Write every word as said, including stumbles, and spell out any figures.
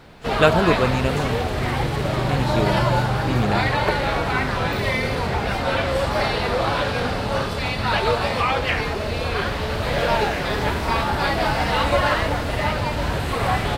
แล้วถ้าหลุดวันนี้นะมึงไม่มีคิวนะไม่มีนะ